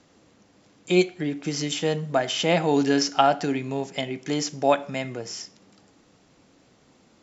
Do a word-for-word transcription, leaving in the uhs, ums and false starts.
eight requisitioned by shareholders are to remove and replace board members